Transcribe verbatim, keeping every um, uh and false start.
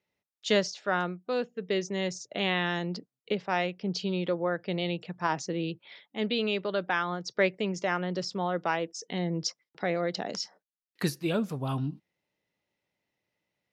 just from both the business and if I continue to work in any capacity, and being able to balance, break things down into smaller bites and prioritize. Because the overwhelm